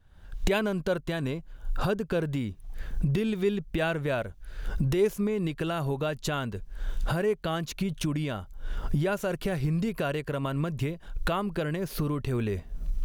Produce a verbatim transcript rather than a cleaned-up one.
त्यानंतर त्याने हद कर दी, दिल विल प्यार व्यार, देस में निकला होगा चांद, हरे कांच की चुडियां यासारख्या हिंदी कार्यक्रमांमध्ये काम करणे सुरू ठेवले.